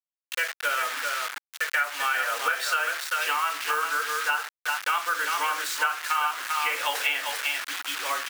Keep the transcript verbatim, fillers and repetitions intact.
check um, uh, check out my uh, website, john berger dot com, john berger drums dot com, J O N B E R G